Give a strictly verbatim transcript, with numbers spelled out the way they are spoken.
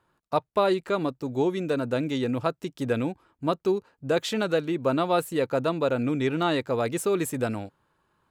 ಅಪ್ಪಾಯಿಕ ಮತ್ತು ಗೋವಿಂದನ ದಂಗೆಯನ್ನು ಹತ್ತಿಕ್ಕಿದನು ಮತ್ತು ದಕ್ಷಿಣದಲ್ಲಿ ಬನವಾಸಿಯ ಕದಂಬರನ್ನು ನಿರ್ಣಾಯಕವಾಗಿ ಸೋಲಿಸಿದನು.